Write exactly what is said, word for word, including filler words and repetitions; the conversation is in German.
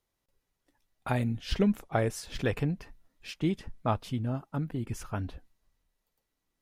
Ein Schlumpfeis schleckend steht Martina am Wegesrand.